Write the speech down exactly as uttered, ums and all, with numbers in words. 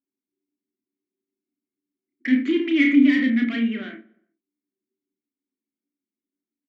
Каким меня ты ядом напоила?